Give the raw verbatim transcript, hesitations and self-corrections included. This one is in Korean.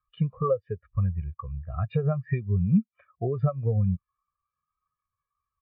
킹콜라 세트 보내드릴 겁니다. 아차상 세 분 오삼공오 님